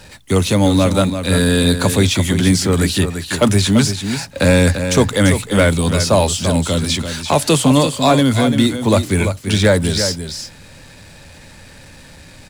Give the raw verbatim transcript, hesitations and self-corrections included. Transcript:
Görkem onlardan e, kafayı çekiyor birinci sıradaki kardeşimiz. E, çok emek çok verdi o da, sağ olsun canım kardeşim. kardeşim. Hafta sonu Alem Efe'ye bir kulak verin, rica ederiz.